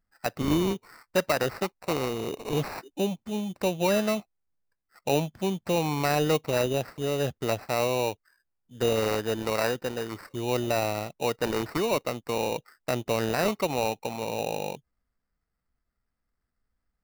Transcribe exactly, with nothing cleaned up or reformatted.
¿A ti te parece que es un punto bueno o un punto malo que haya sido desplazado de, del horario televisivo la o televisivo tanto tanto online como como